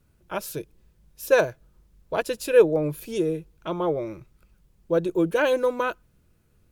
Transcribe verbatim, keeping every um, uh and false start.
ase sɛ wɔakyekyere wɔn fie ama wɔn. Wɔde odwan no ma